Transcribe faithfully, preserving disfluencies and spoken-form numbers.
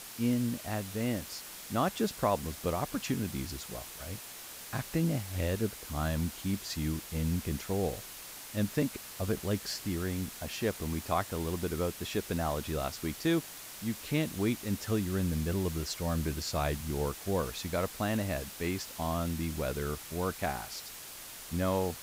in advance. Not just problems, but opportunities as well, right? Acting ahead of time keeps you in control. And think of it like steering a ship. And we talked a little bit about the ship analogy last week too. You can't wait until you're in the middle of the storm to decide your course. You got to plan ahead based on the weather forecast. No,